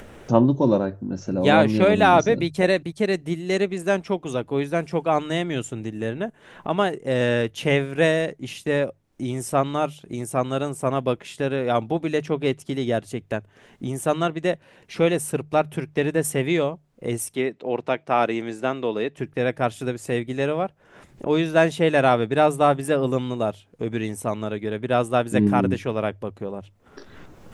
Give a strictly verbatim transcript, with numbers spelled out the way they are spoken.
Sandık olarak mesela onu Ya şöyle anlayamadım abi, mesela. bir kere bir kere dilleri bizden çok uzak. O yüzden çok anlayamıyorsun dillerini. Ama e, çevre işte insanlar insanların sana bakışları, yani bu bile çok etkili gerçekten. İnsanlar bir de şöyle, Sırplar Türkleri de seviyor. Eski ortak tarihimizden dolayı Türklere karşı da bir sevgileri var. O yüzden şeyler abi, biraz daha bize ılımlılar öbür insanlara göre. Biraz daha bize Hmm. kardeş olarak bakıyorlar.